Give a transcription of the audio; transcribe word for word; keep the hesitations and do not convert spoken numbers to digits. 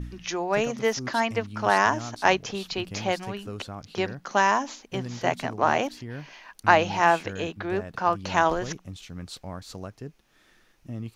enjoy this kind of class, I teach a ten-week GIMP class in Second Life. I have a group called Callus. Instruments are selected, and you